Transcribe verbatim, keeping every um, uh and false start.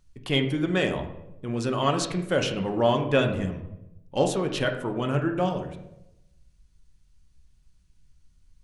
It came through the mail and was an honest confession of a wrong done him. Also a check for one hundred dollars.